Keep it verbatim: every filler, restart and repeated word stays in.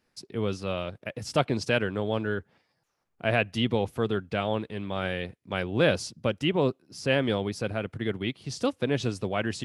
it was uh it stuck instead, or no wonder I had Deebo further down in my my list. But Deebo Samuel, we said, had a pretty good week. He still finished as the wide receiver